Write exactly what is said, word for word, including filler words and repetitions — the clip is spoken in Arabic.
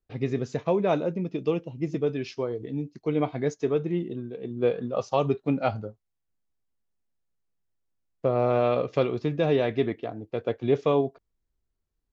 احجزي، بس حاولي على قد ما تقدري تحجزي بدري شويه، لان انت كل ما حجزتي بدري ال ال الاسعار بتكون اهدى. ف... فالاوتيل ده هيعجبك يعني كتكلفه